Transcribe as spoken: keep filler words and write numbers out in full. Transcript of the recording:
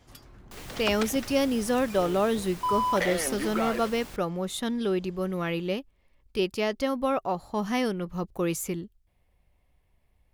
তেওঁ যেতিয়া নিজৰ দলৰ যোগ্য সদস্যজনৰ বাবে প্ৰমোশ্যন লৈ দিব নোৱাৰিলে তেতিয়া তেওঁ বৰ অসহায় অনুভৱ কৰিছিল।